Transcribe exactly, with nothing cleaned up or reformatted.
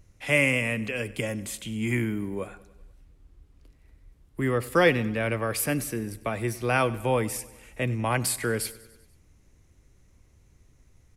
Hand against you. We were frightened out of our senses by his loud voice and monstrous